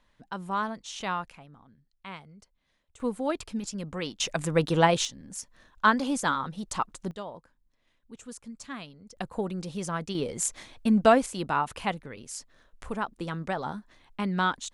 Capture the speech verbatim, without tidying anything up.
A violent shower came on, and, to avoid committing a breach of the regulations, under his arm he tucked the dog, which was contained, according to his ideas, in both the above categories, put up the umbrella, and marched